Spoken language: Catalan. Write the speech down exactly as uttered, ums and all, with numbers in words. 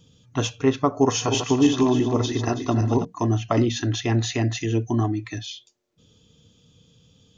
Després va cursar estudis a la Universitat d'Hamburg, on es va llicenciar en Ciències Econòmiques.